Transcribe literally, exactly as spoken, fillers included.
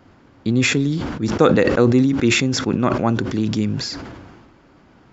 Initially, we thought that elderly patients would not want to play games.